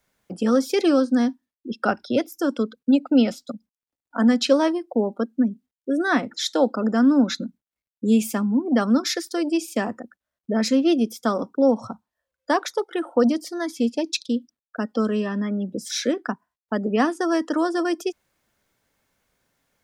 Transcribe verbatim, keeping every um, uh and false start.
Дело серьезное, и кокетство тут не к месту. Она человек опытный, знает, что когда нужно. Ей самой давно шестой десяток, даже видеть стало плохо, так что приходится носить очки, которые она не без шика подвязывает розовой тесьмой.